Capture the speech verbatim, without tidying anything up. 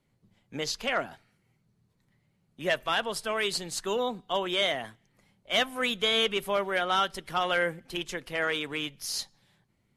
Miss Kara, you have Bible stories in school? Oh, yeah. Every day before we're allowed to color, Teacher Carrie reads